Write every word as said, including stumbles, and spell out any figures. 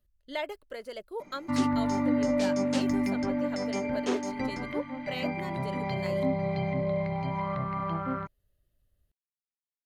లడఖ్ ప్రజలకు అమ్చి ఔషధం యొక్క మేధోసంపత్తి హక్కులను పరిరక్షించేందుకు ప్రయత్నాలు జరుగుతున్నాయి.